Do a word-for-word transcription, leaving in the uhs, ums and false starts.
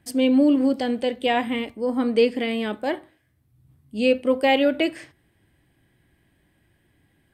इसमें मूलभूत अंतर क्या हैं वो हम देख रहे हैं यहाँ पर। ये प्रोकैरियोटिक